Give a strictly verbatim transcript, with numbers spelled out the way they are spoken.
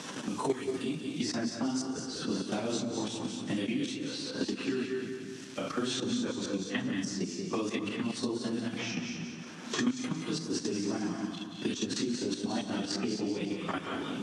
Accordingly, he sent Constance with a thousand horsemen and Abusius as a courier, a person that was of eminency both in counsel and in action, to encompass the city round, that Josephus might not escape away privately.